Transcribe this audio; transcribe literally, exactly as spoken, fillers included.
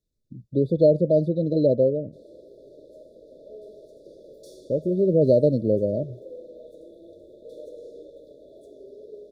दो सौ चार सौ पाँच सौ तो निकल जाता होगा। सौ से तो बहुत ज़्यादा निकलेगा यार।